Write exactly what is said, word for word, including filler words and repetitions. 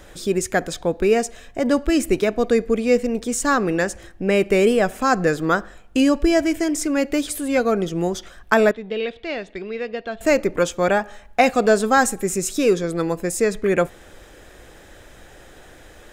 χείρις κατασκοπίας εντοπίστηκε από το Υπουργείο Εθνικής Άμυνας με εταιρεία Φάντασμα, η οποία δήθεν συμμετέχει στους διαγωνισμούς, αλλά την τελευταία στιγμή δεν καταθέτει προσφορά, έχοντας βάσει της ισχύουσας νομοθεσίας πληροφορίας